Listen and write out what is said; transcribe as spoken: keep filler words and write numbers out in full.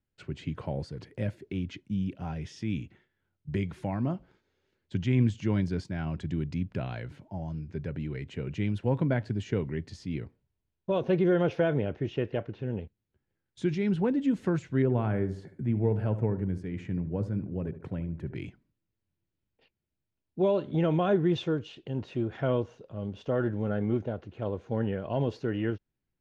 which he calls it, F H E I C, Big Pharma. So James joins us now to do a deep dive on the W H O. James, welcome back to the show. Great to see you. Well, thank you very much for having me. I appreciate the opportunity. So James, when did you first realize the World Health Organization wasn't what it claimed to be? Well, you know, my research into health um, started when I moved out to California almost thirty years ago.